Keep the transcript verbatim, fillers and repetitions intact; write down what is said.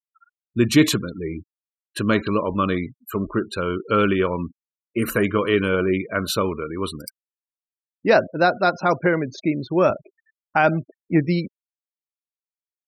legitimately to make a lot of money from crypto early on if they got in early and sold early, wasn't it? Yeah, that, that's how pyramid schemes work. Um, you know, the